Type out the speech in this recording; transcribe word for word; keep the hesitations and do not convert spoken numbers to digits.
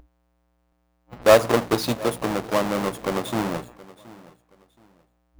Das golpecitos como cuando nos conocimos.